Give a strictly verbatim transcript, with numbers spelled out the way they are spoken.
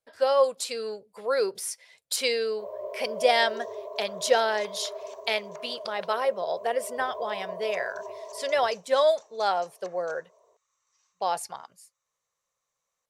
Go to groups to condemn and judge and beat my Bible. That is not why I'm there. So, no, I don't love the word boss moms.